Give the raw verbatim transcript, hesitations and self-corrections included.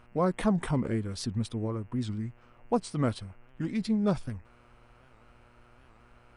"Why, come, come, Ada," said Mister Waller breezily. "What's the matter? You're eating nothing."